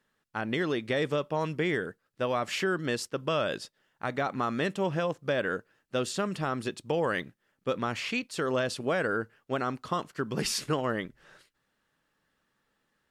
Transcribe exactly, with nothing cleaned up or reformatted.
I nearly gave up on beer, though I've sure missed the buzz. I got my mental health better, though sometimes it's boring, but my sheets are less wetter when I'm comfortably snoring.